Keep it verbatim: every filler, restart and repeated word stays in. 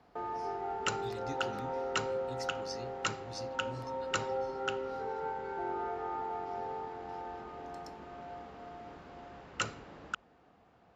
Il est détenu et exposé au musée du Louvre à Paris.